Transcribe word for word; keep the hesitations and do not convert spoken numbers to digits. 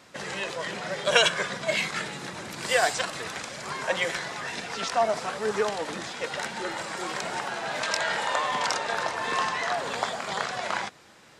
Yeah, exactly. And you, you start off like really old and you just get back to